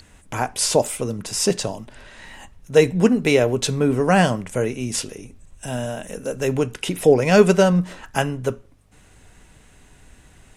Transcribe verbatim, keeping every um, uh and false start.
perhaps soft for them to sit on, they wouldn't be able to move around very easily. Uh, they would keep falling over them, and the